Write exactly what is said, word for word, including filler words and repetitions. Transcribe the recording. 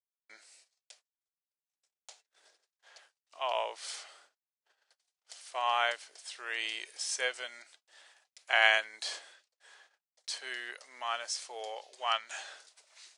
of five, three, seven, and two minus four, one.